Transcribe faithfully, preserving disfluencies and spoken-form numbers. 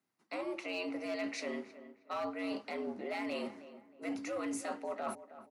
and trained the election, augury and planning with drone support of